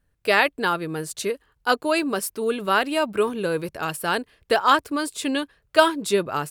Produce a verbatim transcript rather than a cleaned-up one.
Cat ناوِ منٛز چھِ اکوے مستوٗل واریاہ برٛونٛہہ لٲوِتھ آسان تہٕ اتھ منٛز چھُنہٕ کانٛہہ جِب آسان۔